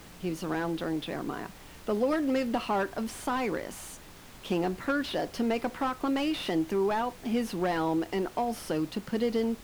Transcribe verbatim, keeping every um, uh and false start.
He was around during Jeremiah. The Lord moved the heart of Cyrus, king of Persia, to make a proclamation throughout his realm and also to put it in